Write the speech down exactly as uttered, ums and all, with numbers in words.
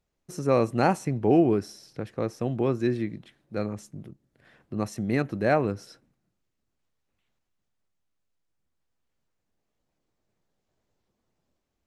elas nascem boas? Tu acha que elas são boas desde de- da, nas- do, do nascimento delas?